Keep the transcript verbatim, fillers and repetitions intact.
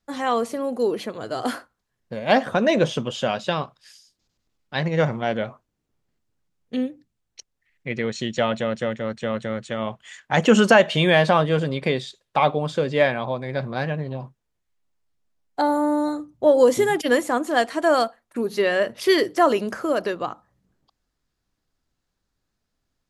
还有星露谷什么的。对，哎，和那个是不是啊？像，哎，那个叫什么来着？嗯，那个游戏叫叫叫叫叫叫叫，哎，就是在平原上，就是你可以是搭弓射箭，然后那个叫什么来着？那个叫嗯，我我现在只能想起来他的主角是叫林克，对吧？